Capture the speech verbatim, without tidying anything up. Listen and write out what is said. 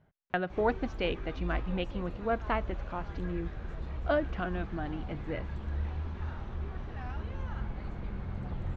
Now, the fourth mistake that you might be making with your website that's costing you a ton of money is this.